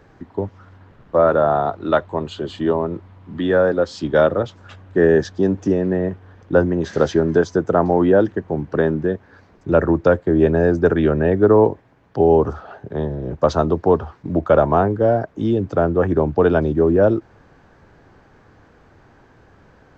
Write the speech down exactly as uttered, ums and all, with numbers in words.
para la concesión vía de las cigarras, que es quien tiene la administración de este tramo vial que comprende la ruta que viene desde Río Negro, por, eh, pasando por Bucaramanga y entrando a Girón por el anillo vial.